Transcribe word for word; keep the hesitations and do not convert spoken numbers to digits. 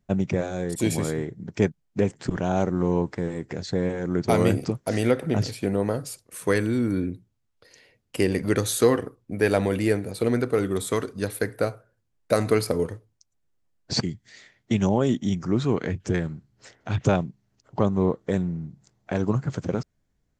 dinámica de Sí, sí, como sí. de que de explorarlo, que, que hacerlo y A todo mí, esto. a mí lo que me Así- impresionó más fue el, que el grosor de la molienda, solamente por el grosor, ya afecta tanto el sabor. sí. Y no, y- incluso este, hasta cuando en hay algunos cafeteras